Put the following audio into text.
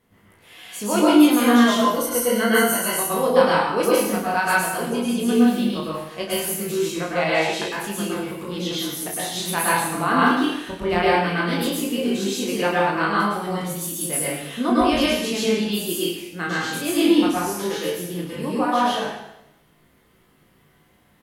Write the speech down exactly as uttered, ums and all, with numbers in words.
Сегодня тема нашего выпуска – финансовая свобода. Гостем подкаста будет Дима Филиппов, экс-ведущий управляющий активами в крупнейшем швейцарском банке, популярный аналитик и ведущий телеграм-канала «Фонд инвестиций». Но прежде чем перейти к нашей теме, послушайте интервью Паша.